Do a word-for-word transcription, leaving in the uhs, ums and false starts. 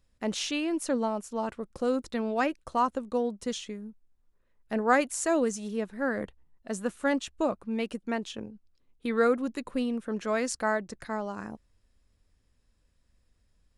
and she and Sir Launcelot were clothed in white cloth of gold tissue. And right so as ye have heard, as the French book maketh mention, he rode with the Queen from Joyous Gard to Carlisle.